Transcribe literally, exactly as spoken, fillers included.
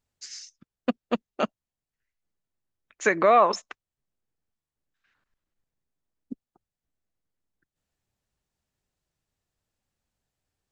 Você gosta?